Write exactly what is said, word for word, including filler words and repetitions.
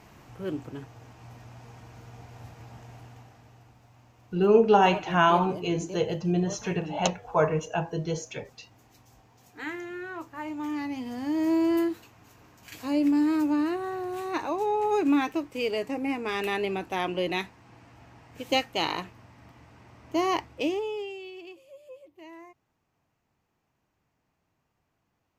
เพิ่นพุ่นน่ะ Lung Lai town is the administrative headquarters of the district. อ้าวใครมาเนี่ยเหรอใครมาวะโอ้ยมาทุกทีเลยถ้าแม่มานานนี่มาตามเลยนะพี่แจ๊กจ๋าจ้าเอ๊